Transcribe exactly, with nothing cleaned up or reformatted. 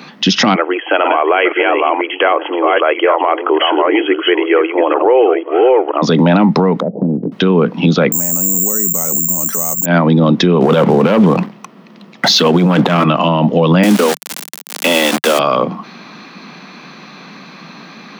just trying to recenter my life. Y'all reached out to me like, yo, I'm about to go shoot my music video. You want to roll? I was like, man, I'm broke. I can't even do it. He was like, man, don't even worry about it. We're going to drop down. We're going to do it, whatever, whatever. So we went down to um, Orlando, and uh,